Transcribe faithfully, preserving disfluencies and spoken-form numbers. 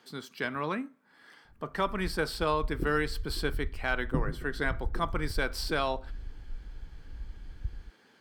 business generally, but companies that sell to very specific categories. For example, companies that sell